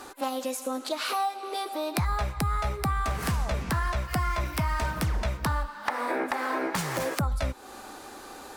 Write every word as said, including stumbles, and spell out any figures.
They just want your head moving up and down, up and down, up and down. They got